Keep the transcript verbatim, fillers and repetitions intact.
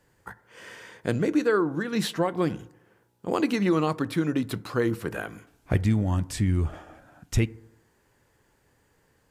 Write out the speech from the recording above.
And maybe they're really struggling. I want to give you an opportunity to pray for them. I do want to take